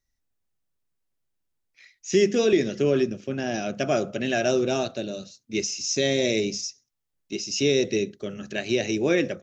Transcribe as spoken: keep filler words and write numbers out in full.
Sí, estuvo lindo, estuvo lindo. Fue una etapa, panel habrá durado hasta los dieciséis, diecisiete, con nuestras guías de ida y vuelta,